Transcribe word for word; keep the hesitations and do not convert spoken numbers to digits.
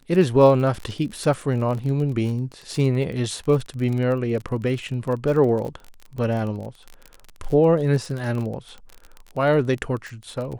It is well enough to heap suffering on human beings, seeing it is supposed to be merely a probation for a better world. But animals, poor innocent animals, why are they tortured so?